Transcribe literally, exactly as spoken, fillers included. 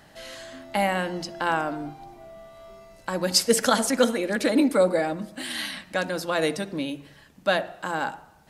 And um, I went to this classical theater training program. God knows why they took me. But uh,